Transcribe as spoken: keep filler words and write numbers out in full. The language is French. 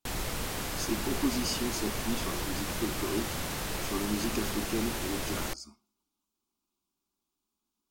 Ses compositions s'appuient sur la musique folklorique, sur la musique africaine et le jazz.